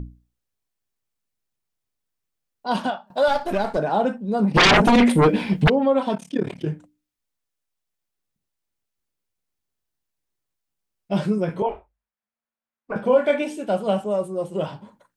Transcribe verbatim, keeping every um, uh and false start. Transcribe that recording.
あ、あ、あったね、あったね。あれ、なんだっけ、アートエックス、ごーまるはちきゅうだっけ。あ、そうだ、こ、声かけしてた、そうだ、そうだ、そうだ、そうだ。